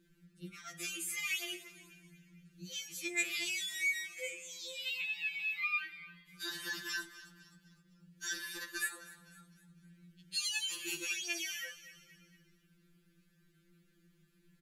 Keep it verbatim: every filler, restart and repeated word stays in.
You know what they say? Use your hand. Yeah. Uh-huh. Uh-huh.